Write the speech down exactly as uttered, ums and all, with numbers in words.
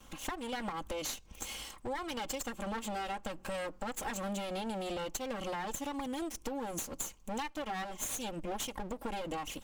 Familia Mateș. Oamenii aceștia frumoși ne arată că poți ajunge în inimile celorlalți rămânând tu însuți, natural, simplu și cu bucurie de a fi.